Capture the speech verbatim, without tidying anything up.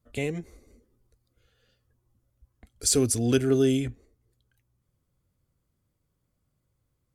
game. So it's literally